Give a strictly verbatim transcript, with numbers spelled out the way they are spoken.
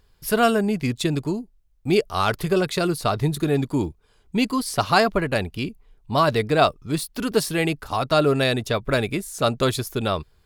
అవసరాలన్నీ తీర్చేందుకు, మీ ఆర్థిక లక్ష్యాలు సాధించుకునేందుకు మీకు సహాయపడటానికి మా దగ్గర విస్తృత శ్రేణి ఖాతాలు ఉన్నాయని చెప్పడానికి సంతోషిస్తున్నాం.